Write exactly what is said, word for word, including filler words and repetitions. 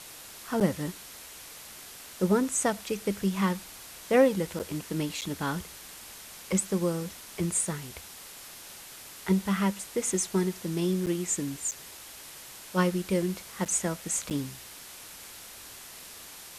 However, the one subject that we have very little information about is the world inside. And perhaps this is one of the main reasons why we don't have self-esteem.